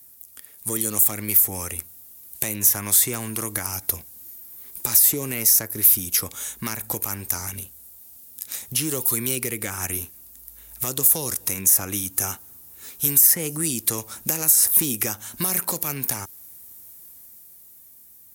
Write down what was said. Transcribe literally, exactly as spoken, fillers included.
Vogliono farmi fuori, pensano sia un drogato. Passione e sacrificio, Marco Pantani. Giro coi miei gregari, vado forte in salita, inseguito dalla sfiga, Marco Pantani.